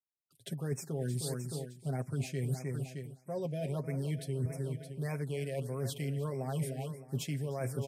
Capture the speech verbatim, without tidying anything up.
It's a great story, and I appreciate it. It's all about helping you to, to navigate adversity in your life, achieve your life